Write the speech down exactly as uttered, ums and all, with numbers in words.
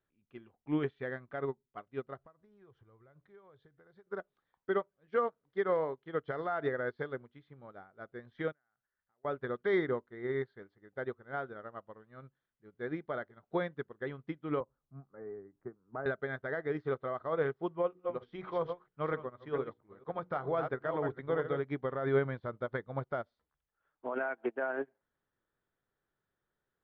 y que los clubes se hagan cargo partido tras partido, se lo blanqueó, etcétera, etcétera. Pero yo quiero, quiero charlar y agradecerle muchísimo la, la atención a Walter Otero, que es el secretario general de la rama por reunión de U T E D I, para que nos cuente, porque hay un título eh, que vale la pena destacar, que dice: los trabajadores del fútbol, los hijos no reconocidos de los clubes. ¿Cómo estás, Walter? Carlos Bustingorri, todo el equipo de Radio M en Santa Fe. ¿Cómo estás? Hola, ¿qué tal?